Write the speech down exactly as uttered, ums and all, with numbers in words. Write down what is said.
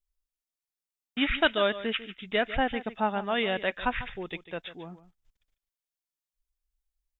Dies verdeutlicht die derzeitige Paranoia der Castro-Diktatur.